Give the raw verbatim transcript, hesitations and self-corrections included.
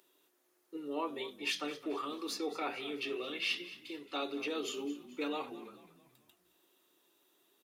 Um homem está empurrando seu carrinho de lanche pintado de azul pela rua.